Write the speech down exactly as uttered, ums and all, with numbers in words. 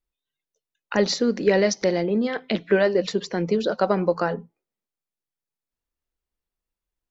Al sud i a l'est de la línia, el plural dels substantius acaba en vocal.